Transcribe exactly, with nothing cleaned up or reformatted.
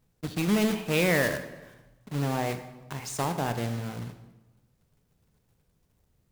human hair. You know, I, I saw that in um,